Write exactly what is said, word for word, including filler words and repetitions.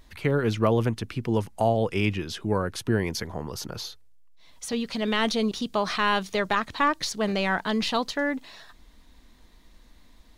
care is relevant to people of all ages who are experiencing homelessness. So you can imagine people have their backpacks when they are unsheltered.